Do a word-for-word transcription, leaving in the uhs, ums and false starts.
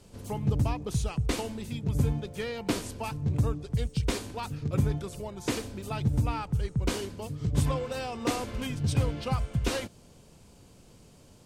From the barber shop, told me he was in the gambling spot and heard the intricate plot. A niggas wanna stick me like fly paper, neighbor. Slow down, love, please chill, drop the tape.